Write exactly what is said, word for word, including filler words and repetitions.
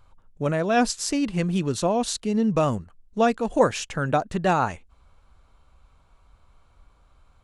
When I last seed him he was all skin and bone, like a horse turned out to die.